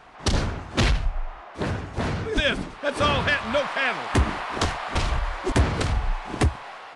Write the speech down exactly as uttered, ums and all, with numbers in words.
Look at this. That's all hat and no cattle.